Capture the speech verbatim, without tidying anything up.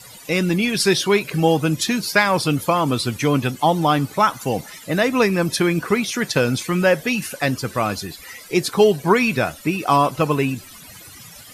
In the news this week, more than two thousand farmers have joined an online platform, enabling them to increase returns from their beef enterprises. It's called Breeder, B R E E